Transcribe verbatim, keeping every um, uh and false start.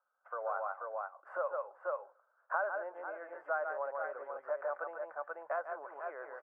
For a while. For a while. So, so, how does an engineer decide they want to create a fuel tech company? As we will hear,